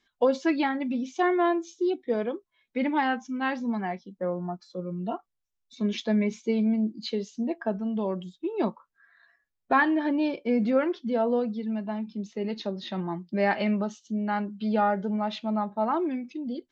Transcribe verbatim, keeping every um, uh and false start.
Oysa yani bilgisayar mühendisliği yapıyorum. Benim hayatımda her zaman erkekler olmak zorunda. Sonuçta mesleğimin içerisinde kadın doğru düzgün yok. Ben hani e, diyorum ki diyaloğa girmeden kimseyle çalışamam veya en basitinden bir yardımlaşmadan falan mümkün değil.